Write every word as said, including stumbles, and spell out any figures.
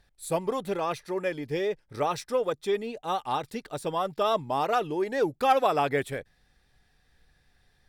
સમૃદ્ધ રાષ્ટ્રોને લીધે રાષ્ટ્રો વચ્ચેની આ આર્થિક અસમાનતા મારા લોહીને ઉકાળવા લાગે છે.